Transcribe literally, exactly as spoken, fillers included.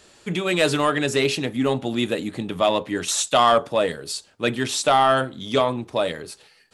you doing as an organization if you don't believe that you can develop your star players, like your star young players?